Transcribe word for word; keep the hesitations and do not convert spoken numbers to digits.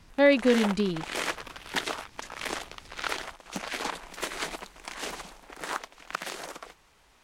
Very good indeed.